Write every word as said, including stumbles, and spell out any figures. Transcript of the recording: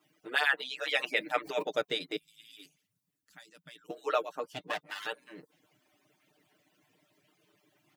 หน้านี้ก็ยังเห็นทำตัวปกติดีใครจะไปรู้เราว่าเขาคิดแบบนั้น